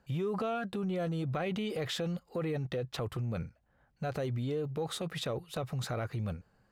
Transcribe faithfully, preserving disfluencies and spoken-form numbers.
युगआ दुनियानि बायदि एक्शन-ओरिएन्टेड सावथुनमोन, नाथाय बियो बक्स अफिसाव जाफुंसाराखैमोन।